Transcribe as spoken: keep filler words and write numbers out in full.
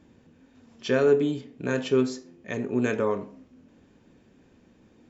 Jalebi Nachos and Unadon